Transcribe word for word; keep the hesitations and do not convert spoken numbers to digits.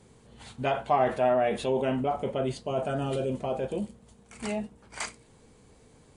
that part, alright. So we're going to black pepper this part and all of them part too? Yeah.